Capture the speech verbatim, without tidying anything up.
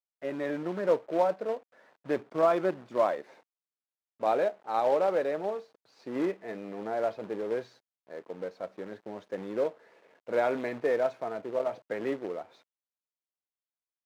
en el número cuatro de Private Drive, ¿vale? Ahora veremos si en una de las anteriores eh, conversaciones que hemos tenido realmente eras fanático de las películas.